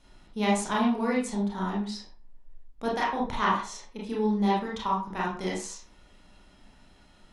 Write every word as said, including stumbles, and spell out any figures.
Yes, I am worried sometimes, but that will pass if you will never talk about this.